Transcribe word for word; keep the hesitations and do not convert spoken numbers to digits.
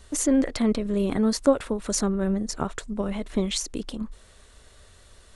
listened attentively and was thoughtful for some moments after the boy had finished speaking.